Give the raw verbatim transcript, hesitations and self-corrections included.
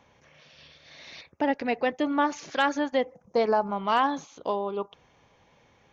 Para que me cuentes más frases de, de las mamás o lo